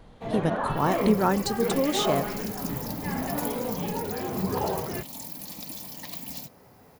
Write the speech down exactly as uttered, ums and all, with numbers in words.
He went quietly round to the tool shed.